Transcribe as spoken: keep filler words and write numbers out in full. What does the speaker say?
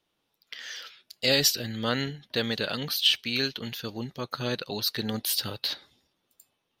Er ist ein Mann, der mit der Angst spielt und Verwundbarkeit ausgenutzt hat.